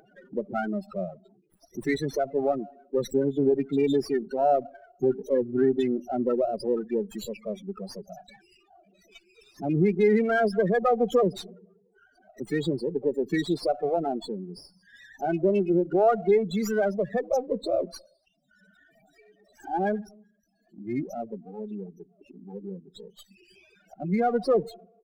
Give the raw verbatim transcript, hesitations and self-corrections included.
the plan of God. Ephesians chapter one, verse twenty-two very clearly says God put everything under the authority of Jesus Christ because of that. And He gave Him as the head of the church. Ephesians, because Ephesians chapter one I'm saying this. And then God gave Jesus as the head of the church. And we are the body of the body of the church. And we are the church.